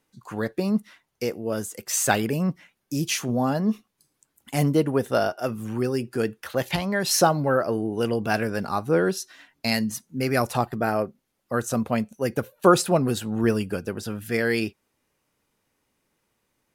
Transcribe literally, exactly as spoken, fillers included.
gripping. It was exciting. Each one ended with a, a really good cliffhanger. Some were a little better than others. And maybe I'll talk about, or at some point, like the first one was really good. There was a very